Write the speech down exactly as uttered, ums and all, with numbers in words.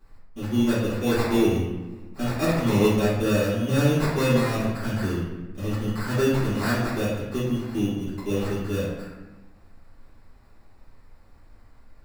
and he was the first lady. It's estimated that the nearly square mile of country that has been covered to ninety depth of fifty feet is glacier dirt.